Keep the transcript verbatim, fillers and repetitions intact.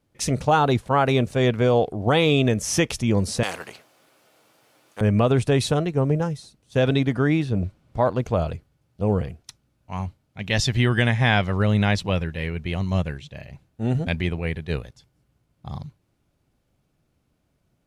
And cloudy Friday in Fayetteville, rain and sixty on Saturday. And then Mother's Day Sunday, going to be nice. seventy degrees and partly cloudy. No rain. Well, I guess if you were going to have a really nice weather day, it would be on Mother's Day. Mm-hmm. That'd be the way to do it. Um,